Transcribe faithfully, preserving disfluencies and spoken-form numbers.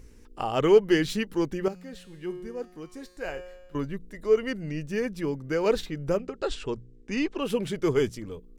আরও বেশি প্রতিভাকে সুযোগ দেওয়ার প্রচেষ্টায় প্রযুক্তি কর্মীর নিজে যোগ দেওয়ার সিদ্ধান্তটা সত্যিই প্রশংসিত হয়েছিল।